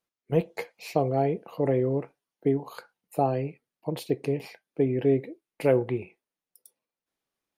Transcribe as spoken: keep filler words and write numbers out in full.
Mhic, llongau, chwaraewr, buwch, thai, pontsticyll, beirnig, drewgi.